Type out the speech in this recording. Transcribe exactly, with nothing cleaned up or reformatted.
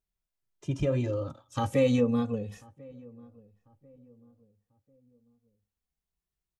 ที่เที่ยวเยอะคาเฟ่เยอะมากเลย